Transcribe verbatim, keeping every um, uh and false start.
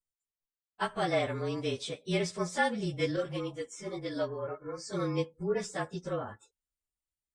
A Palermo, invece, i responsabili dell'organizzazione del lavoro non sono neppure stati trovati.